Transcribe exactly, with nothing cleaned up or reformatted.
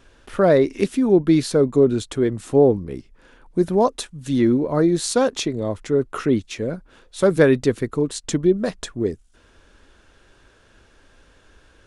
Pray, if you will be so good as to inform me, with what view are you searching after a creature so very difficult to be met with?